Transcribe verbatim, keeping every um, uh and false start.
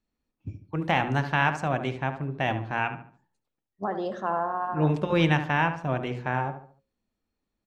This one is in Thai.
คุณแต้มนะครับสวัสดีครับคุณแต้มครับสวัสดีค่ลุงะตุ้ยนะครับสวัสดีครับ